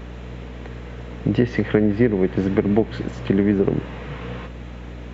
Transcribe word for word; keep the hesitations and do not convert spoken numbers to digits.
Где синхронизировать Sberbox с телевизором?